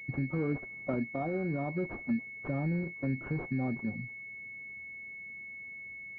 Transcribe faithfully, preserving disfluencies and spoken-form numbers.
composed by Byron Roberts, Johnny and Chris Modron.